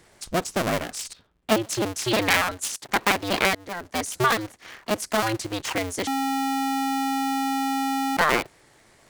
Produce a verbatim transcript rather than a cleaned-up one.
What's the latest? A T and T announced that by the end of this month, it's going to be transitioned.